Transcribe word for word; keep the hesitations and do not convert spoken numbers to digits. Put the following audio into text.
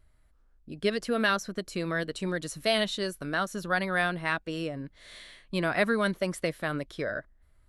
You give it to a mouse with a tumor, the tumor just vanishes, the mouse is running around happy, and, you know, everyone thinks they found the cure.